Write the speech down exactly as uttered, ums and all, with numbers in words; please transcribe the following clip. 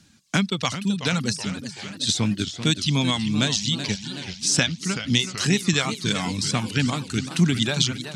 un peu partout dans la Bastide. Ce sont de petits moments magiques, simples, mais très fédérateurs. On sent vraiment que tout le village